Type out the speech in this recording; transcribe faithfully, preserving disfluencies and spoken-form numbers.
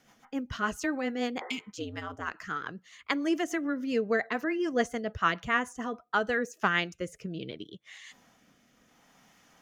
imposter women at gmail dot com and leave us a review wherever you listen to podcasts to help others find this community.